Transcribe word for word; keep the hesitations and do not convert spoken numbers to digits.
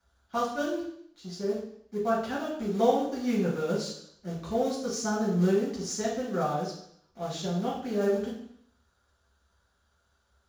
"Husband," she said, "if I cannot belong to the universe and cause the sun and moon to set and rise, I shall not be able to